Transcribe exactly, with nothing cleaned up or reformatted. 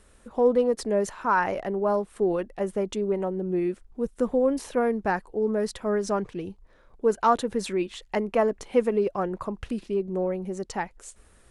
holding its nose high and well forward as they do when on the move, with the horns thrown back almost horizontally, was out of his reach and galloped heavily on, completely ignoring his attacks.